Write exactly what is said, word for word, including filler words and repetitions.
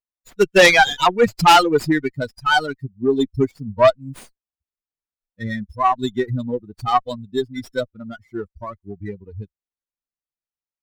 That's the thing. I, I wish Tyler was here because Tyler could really push some buttons and probably get him over the top on the Disney stuff, but I'm not sure if Parker will be able to hit